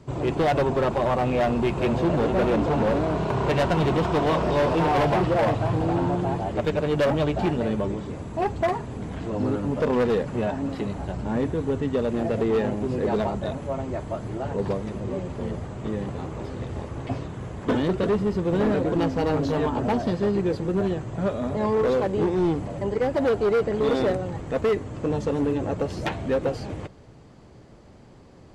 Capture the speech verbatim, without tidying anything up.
Itu ada beberapa orang yang bikin sumur, galian sumur, ternyata ngejeblos ke ini ke lubang. Tapi katanya dalamnya licin, katanya bagus. Muter berarti ya? Ya, sini. Nah itu berarti jalan yang tadi yang saya bilang ada lubangnya. Iya. Nah ini tadi sih sebenarnya penasaran sama atasnya saya juga sebenarnya. Yang lurus tadi. Yang tadi kan belok kiri, kan lurus ya. Tapi penasaran dengan atas di atas.